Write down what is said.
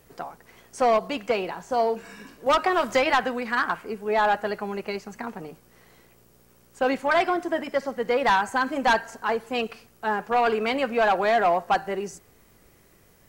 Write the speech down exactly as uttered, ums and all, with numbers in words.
talk. So big data. So what kind of data do we have if we are a telecommunications company? So before I go into the details of the data, something that I think uh, probably many of you are aware of, but there is